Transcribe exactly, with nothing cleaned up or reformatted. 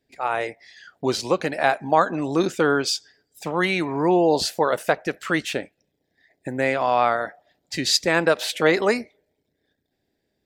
I was looking at Martin Luther's three rules for effective preaching. And they are to stand up straightly,